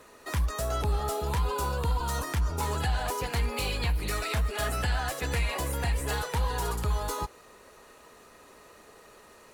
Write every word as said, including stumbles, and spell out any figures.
Удача на меня клюет, на сдачу ты ставь заботу.